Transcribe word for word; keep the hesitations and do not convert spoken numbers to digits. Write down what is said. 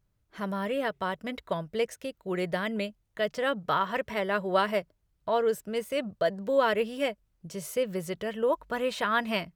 हमारे apartment complex के कूड़ेदान में कचरा बाहर फैला हुआ है और उसमें से बदबू आ रही है जिससे विज़िटर लोग परेशान हैं।